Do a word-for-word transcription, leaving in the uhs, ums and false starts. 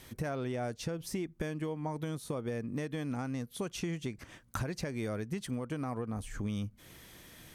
이탈리아 첩시 벤조 막던 수업에 내던 안에 쏘치직 가르치기 어려디 증거도 나로나 수이